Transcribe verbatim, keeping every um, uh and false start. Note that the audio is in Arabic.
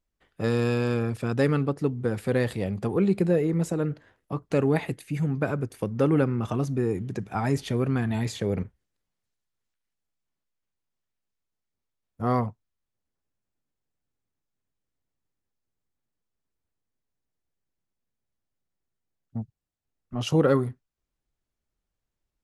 آه، فدايما بطلب فراخ يعني. طب قول لي كده ايه مثلا اكتر واحد فيهم بقى بتفضله لما خلاص ب- بتبقى عايز شاورما، يعني عايز شاورما؟ اه. مشهور قوي.